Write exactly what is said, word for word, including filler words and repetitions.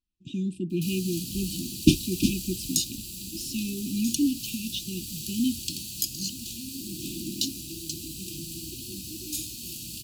harmful behavior gives you, so it kind of gets messy. So you can attach that benefit